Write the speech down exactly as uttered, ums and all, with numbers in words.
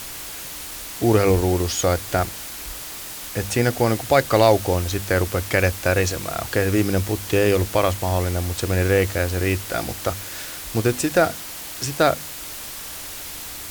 urheiluruudussa, että, että siinä kun on niin paikka laukoon, niin sitten ei rupea kädet tärisemään. Okei, se viimeinen putti ei ollut paras mahdollinen, mutta se meni reikään ja se riittää. Mutta, mutta että sitä, sitä